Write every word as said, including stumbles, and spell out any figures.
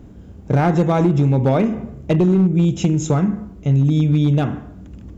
Rajabali Jumoboy, Adeline Wee Chin Suan and Lee Wee Nam.